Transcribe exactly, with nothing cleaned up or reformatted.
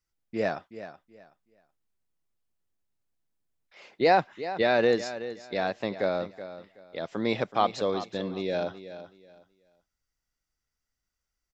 Yeah. Yeah. Yeah. Yeah. Yeah. Yeah. It is. Yeah. It is. Yeah. I think. Uh, yeah. For me, hip hop's always been the. Uh,